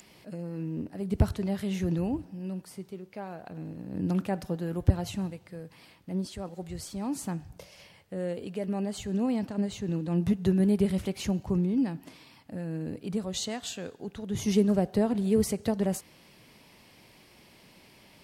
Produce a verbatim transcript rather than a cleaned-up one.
euh, avec des partenaires régionaux. Donc, c'était le cas euh, dans le cadre de l'opération avec euh, la mission Agrobiosciences, euh, également nationaux et internationaux, dans le but de mener des réflexions communes euh, et des recherches autour de sujets novateurs liés au secteur de la santé.